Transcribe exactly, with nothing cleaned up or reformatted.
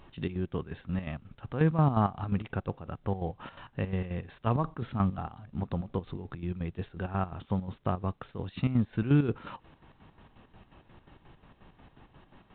で言うとですね、例えばアメリカとかだと、えー、スターバックスさんがもともとすごく有名ですが、そのスターバックスを支援する